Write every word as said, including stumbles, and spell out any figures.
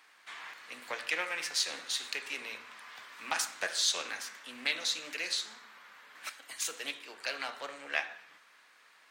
En cualquier organización, si usted tiene más personas y menos ingresos, eso tenés que buscar una fórmula